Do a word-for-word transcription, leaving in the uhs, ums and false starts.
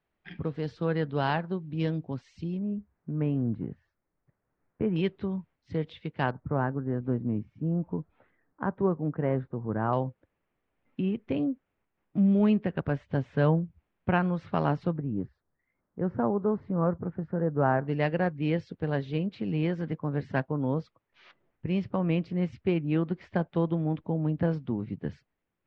Professor Eduardo Biancosini Mendes, perito, certificado Proagro desde dois mil e cinco, atua com crédito rural e tem muita capacitação para nos falar sobre isso. Eu saúdo ao senhor professor Eduardo e lhe agradeço pela gentileza de conversar conosco, principalmente nesse período que está todo mundo com muitas dúvidas.